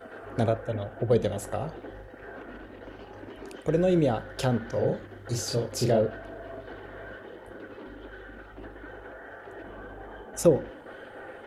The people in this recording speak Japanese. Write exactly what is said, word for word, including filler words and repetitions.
習ったの覚えてますか？これの意味は can と一緒、違う。そう。